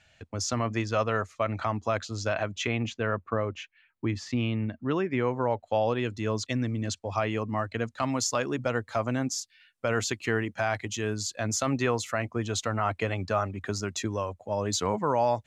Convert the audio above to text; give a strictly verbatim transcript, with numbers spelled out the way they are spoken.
With some of these other fund complexes that have changed their approach, we've seen really the overall quality of deals in the municipal high yield market have come with slightly better covenants, better security packages, and some deals, frankly, just are not getting done because they're too low of quality. So overall,